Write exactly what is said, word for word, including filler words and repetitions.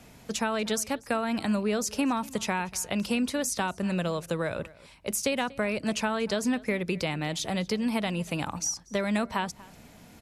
The trolley just kept going, and the wheels came off the tracks and came to a stop in the middle of the road. It stayed upright, and the trolley doesn't appear to be damaged, and it didn't hit anything else. There were no passengers.